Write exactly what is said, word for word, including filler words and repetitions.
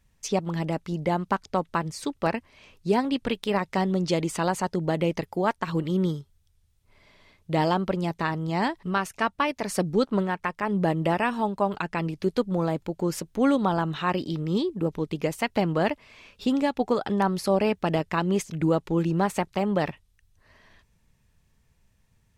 siap menghadapi dampak topan super yang diperkirakan menjadi salah satu badai terkuat tahun ini. Dalam pernyataannya, maskapai tersebut mengatakan Bandara Hong Kong akan ditutup mulai pukul sepuluh malam hari ini, dua puluh tiga September, hingga pukul enam sore pada Kamis dua puluh lima September.